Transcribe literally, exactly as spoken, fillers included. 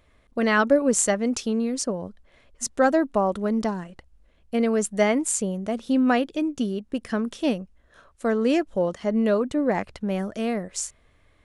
When Albert was seventeen years old, his brother Baldwin died, and it was then seen that he might indeed become king, for Leopold had no direct male heirs.